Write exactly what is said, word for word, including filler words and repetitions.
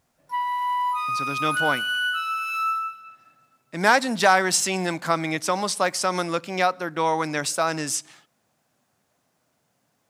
And so there's no point. Imagine Jairus seeing them coming. It's almost like someone looking out their door when their son is